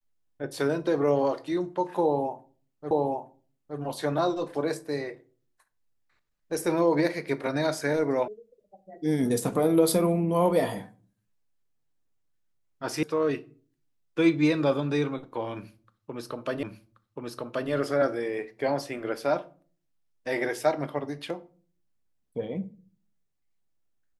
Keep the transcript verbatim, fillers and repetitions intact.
Excelente, bro. Aquí un poco, un poco emocionado por este, este nuevo viaje que planeo hacer, bro. Mm, ¿estás planeando hacer un nuevo viaje? Así estoy, estoy viendo a dónde irme con, con mis compañeros, con mis compañeros ahora de que vamos a ingresar, egresar, mejor dicho. Sí.